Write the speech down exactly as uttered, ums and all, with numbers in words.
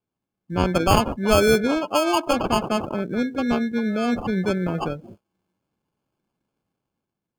Nonetheless, we will review all of the process and implementing more stringent measures.